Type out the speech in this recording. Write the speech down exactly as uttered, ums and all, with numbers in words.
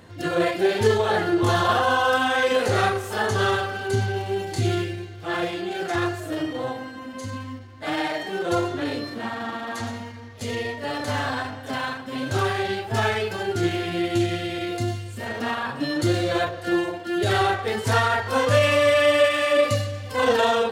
ด้วยเธอล้วนหมายรักสมัครที่ไทยนี่รักสงบแต่ทุรบไม่คลาดเอกราชจากให้ไว้ใครคนดีสละเลือดทุกหยาดเป็นชาติ